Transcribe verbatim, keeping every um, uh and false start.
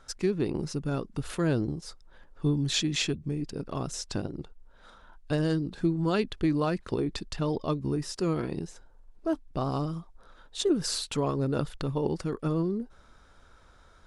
misgivings about the friends whom she should meet at Ostend, and who might be likely to tell ugly stories. But bah, she was strong enough to hold her own.